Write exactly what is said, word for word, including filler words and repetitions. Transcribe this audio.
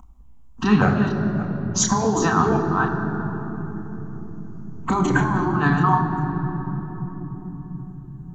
Data. Scroll down. Right. Go to column and on.